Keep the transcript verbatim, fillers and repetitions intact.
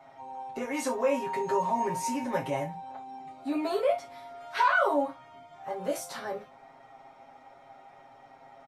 There is a way you can go home and see them again. You mean it? How? And this time,